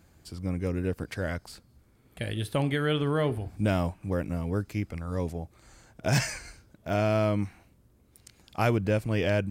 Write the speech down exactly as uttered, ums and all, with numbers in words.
This is going to go to different tracks. Okay, just don't get rid of the Roval. No, we're no, we're keeping the Roval. um, I would definitely add